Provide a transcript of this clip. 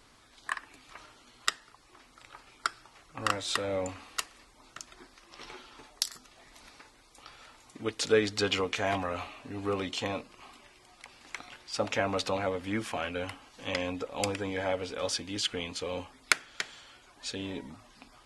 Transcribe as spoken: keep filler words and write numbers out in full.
Alright, so with today's digital camera, you really can't, some cameras don't have a viewfinder, and the only thing you have is L C D screen. So see,